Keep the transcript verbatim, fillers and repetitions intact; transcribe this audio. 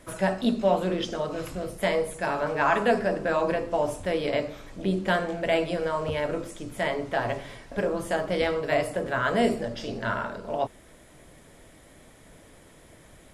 i pozorišna, odnosno scenska avangarda, kad Beograd postaje bitan regionalni evropski centar, prvo sa ateljeom dvesta dvanaest, znači na